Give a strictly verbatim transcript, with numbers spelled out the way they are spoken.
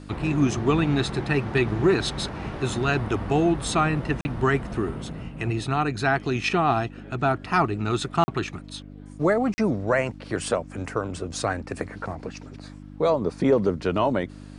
whose willingness to take big risks has led to bold scientific breakthroughs, and he's not exactly shy about touting those accomplishments. Where would you rank yourself in terms of scientific accomplishments? Well, in the field of genomics,